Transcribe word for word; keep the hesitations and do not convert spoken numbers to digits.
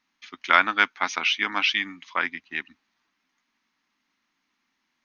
für kleinere Passagiermaschinen freigegeben.